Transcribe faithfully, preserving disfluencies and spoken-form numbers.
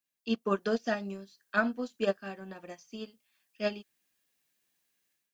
Y por dos años ambos viajaron a Brasil realizando giras.